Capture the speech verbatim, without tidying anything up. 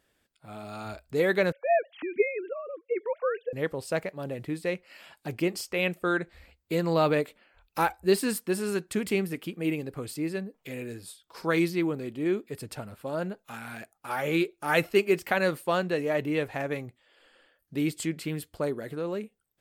Uh, they're going to two games on April first and April second, Monday and Tuesday, against Stanford in Lubbock. I, this is this is a two teams that keep meeting in the postseason, and it is crazy when they do. It's a ton of fun. I I I think it's kind of fun to the idea of having these two teams play regularly.